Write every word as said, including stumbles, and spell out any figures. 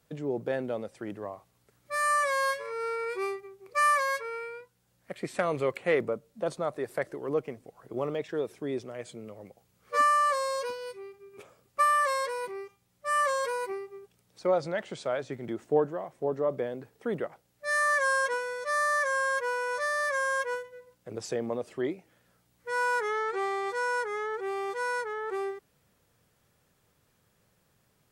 Individual bend on the three draw. Actually sounds okay, but that's not the effect that we're looking for. We want to make sure the three is nice and normal. So as an exercise, you can do four draw, four draw bend, three draw. And the same on the three.